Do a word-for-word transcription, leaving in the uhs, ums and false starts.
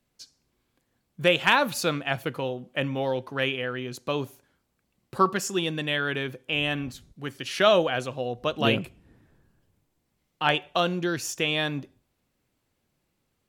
they have some ethical and moral gray areas, both purposely in the narrative and with the show as a whole. But like, yeah. I understand